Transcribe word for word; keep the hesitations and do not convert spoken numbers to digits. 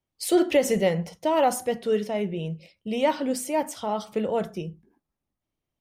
Sur President, tara spetturi tajbin li jaħlu sigħat sħaħ fil-qorti.